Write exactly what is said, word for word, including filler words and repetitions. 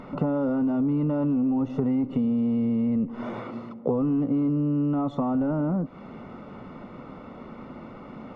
كان من المشركين قل إن صلاة